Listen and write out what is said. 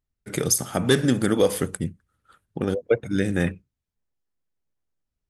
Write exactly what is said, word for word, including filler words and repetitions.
أفريقيا أصلا حببني في جنوب أفريقيا والغابات اللي هناك.